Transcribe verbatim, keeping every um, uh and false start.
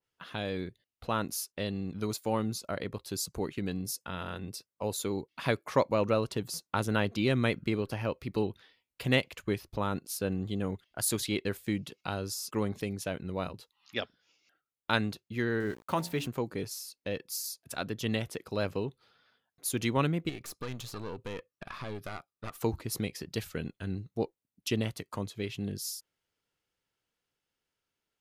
how plants in those forms are able to support humans, and also how crop wild relatives as an idea might be able to help people connect with plants and, you know, associate their food as growing things out in the wild. Yep. And your conservation focus, it's it's at the genetic level. So do you want to maybe explain just a little bit how that, that focus makes it different and what genetic conservation is?